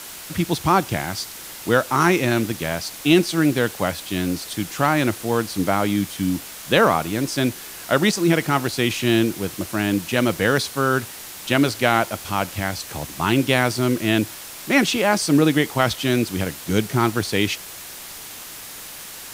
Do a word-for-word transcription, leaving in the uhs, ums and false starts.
People's podcast, where I am the guest answering their questions to try and afford some value to their audience. And I recently had a conversation with my friend Gemma Beresford. Gemma's got a podcast called Mindgasm, and man, she asked some really great questions. We had a good conversation.